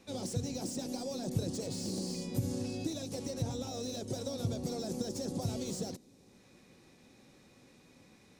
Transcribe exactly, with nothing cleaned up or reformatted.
Se diga, se acabó la estrechez. Dile al que tienes al lado, dile, perdóname, pero la estrechez para mí se acabó.